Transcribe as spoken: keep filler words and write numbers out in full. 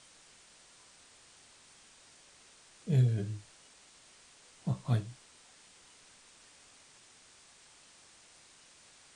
ええ。あ、はい。